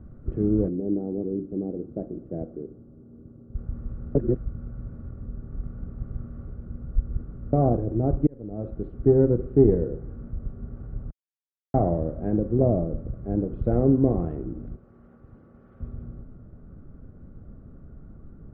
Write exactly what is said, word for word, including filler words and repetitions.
two, and then I want to read some out of the second chapter. God hath not given us the spirit of fear, power, and of love, and of sound mind.